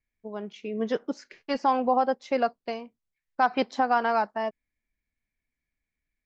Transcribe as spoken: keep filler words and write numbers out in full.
वंशी मुझे उसके सॉन्ग बहुत अच्छे लगते हैं। काफी अच्छा गाना गाता है।